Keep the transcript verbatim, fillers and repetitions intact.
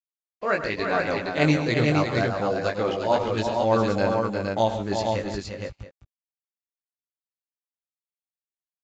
Or they did not know anything about that ball that goes off of his arm and then off of his hip.